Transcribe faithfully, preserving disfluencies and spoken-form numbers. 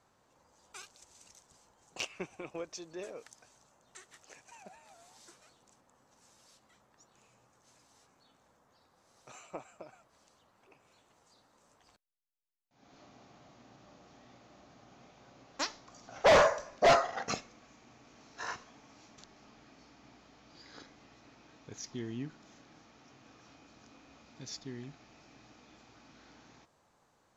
What'd you do? That scare you? That scare you?